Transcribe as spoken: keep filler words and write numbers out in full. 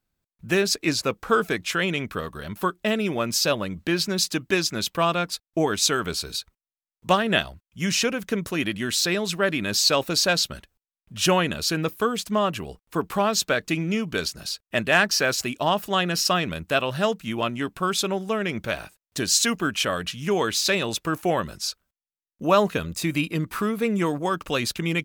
This is the perfect training program for anyone selling business-to-business products or services. By now, you should have completed your sales readiness self-assessment. Join us in the first module for prospecting new business and access the offline assignment that'll help you on your personal learning path to supercharge your sales performance. Welcome to the Improving Your Workplace Communication